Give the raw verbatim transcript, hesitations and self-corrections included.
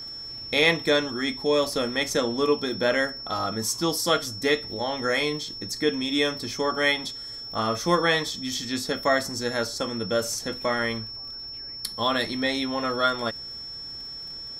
and gun recoil, so it makes it a little bit better. Um, it still sucks dick long range. It's good medium to short range. Uh, short range, you should just hip fire since it has some of the best hip firing on it. You may want to run like